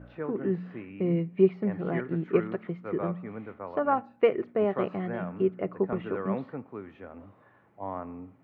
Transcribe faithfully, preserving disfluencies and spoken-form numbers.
virksomheder i efterkrigstiden, så var fællesbagerierne et af kooperationens